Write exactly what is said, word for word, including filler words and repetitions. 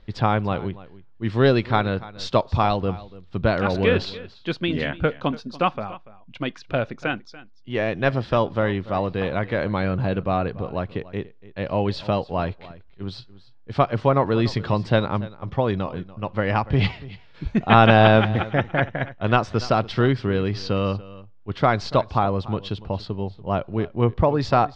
time. Like we we've really kind of stockpiled them for better That's or worse. Good. Just means yeah. you put constant stuff out, which makes perfect sense. Yeah, it never felt very validated. I get in my own head about it, but like it it, it always felt like it was. If I, if we're not releasing content, I'm I'm probably not not very happy, and um, and that's the sad truth, really. So we try and stockpile as much as possible. Like we we're probably sat